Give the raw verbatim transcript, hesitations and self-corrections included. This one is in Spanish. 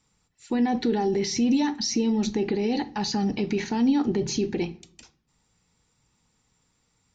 Fue natural de Siria si hemos de creer a San Epifanio de Chipre.